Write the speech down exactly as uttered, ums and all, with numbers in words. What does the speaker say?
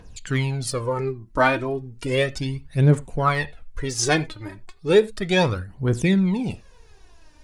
Streams of unbridled gaiety and of quiet presentiment live together within me.